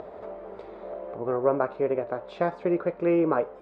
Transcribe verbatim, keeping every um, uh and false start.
We're going to run back here to get that chest really quickly. My